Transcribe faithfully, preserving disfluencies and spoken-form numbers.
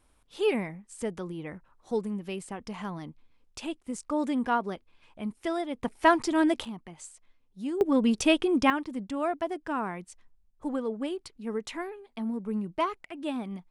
"Here," said the leader, holding the vase out to Helen. "Take this golden goblet and fill it at the fountain on the campus. You will be taken down to the door by the guards, who will await your return and will bring you back again."